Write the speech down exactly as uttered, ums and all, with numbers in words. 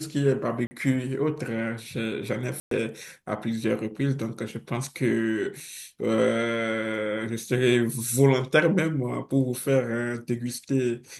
ce qui est barbecue et autres, euh, j'ai- j'en ai fait à plusieurs reprises, donc euh, je pense que euh, je serai volontaire même moi, pour vous faire euh, déguster